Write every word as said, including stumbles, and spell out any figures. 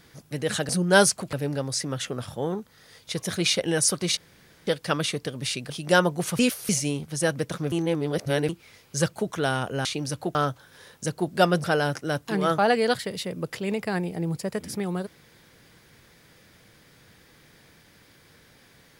ודרך אגב, תזונה זקוקה, והם גם עושים משהו נכון, שצריך לש... לנסות להישאר כמה שיותר בשגרה. כי גם הגוף הפיזי, וזה את בטח מבינה, זקוק לאנשים, זקוק, זקוק גם עדך לתנועה. אני יכולה להגיד לך ש... שבקליניקה אני, אני מוצאת את עצמי, אומרת,